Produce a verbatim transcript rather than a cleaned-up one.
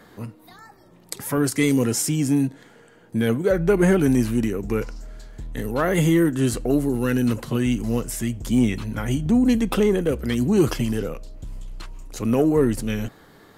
First game of the season. Now we got a double header in this video, but and right here just overrunning the plate once again. Now he do need to clean it up, and he will clean it up. So no worries, man.